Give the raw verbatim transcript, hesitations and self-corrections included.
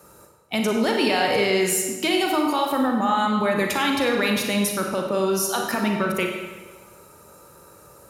And Olivia is getting a phone call from her mom where they're trying to arrange things for Popo's upcoming birthday.